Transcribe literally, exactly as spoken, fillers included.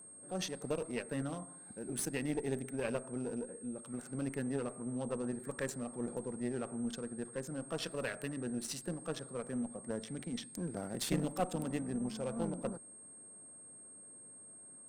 بقاش يقدر يعطينا الاستاذ يعني الى ديك على قبل قبل الخدمه اللي كندير على قبل المواظبه ديالي في القسم، على قبل الحضور ديالي، على قبل المشاركه ديالي في القسم، ما يبقاش يقدر يعطيني بهذا السيستم، ما يبقاش يقدر يعطيني النقاط. لا هادشي ما كاينش. لا هادشي النقاط هما ديال المشاركه والنقاط